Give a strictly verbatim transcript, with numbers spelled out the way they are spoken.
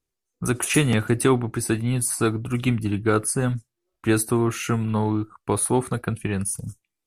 В заключение я хотел бы присоединиться к другим делегациям, приветствовавшим новых послов на Конференции.